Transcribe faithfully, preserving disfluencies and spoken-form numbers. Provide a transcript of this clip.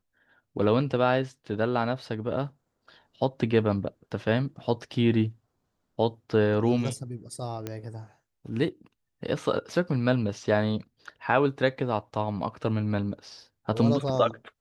ولو انت بقى عايز تدلع نفسك بقى، حط جبن بقى، انت فاهم، حط كيري، حط رومي. الملمس بيبقى صعب يا جدع. ليه؟ هي أص- سيبك من الملمس يعني، حاول تركز على الطعم اكتر من الملمس، ولا هتنبسط طعم. اكتر.